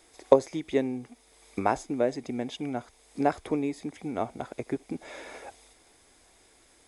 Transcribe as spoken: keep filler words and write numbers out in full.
aus Libyen massenweise die Menschen nach, nach Tunesien fliehen, auch nach Ägypten.